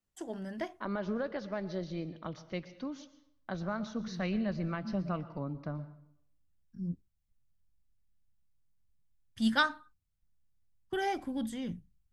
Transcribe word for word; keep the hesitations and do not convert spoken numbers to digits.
수가 없는데? A mesura que es van llegint els textos, es van succeint les imatges del conte. 음. 비가? 그래, 그거지.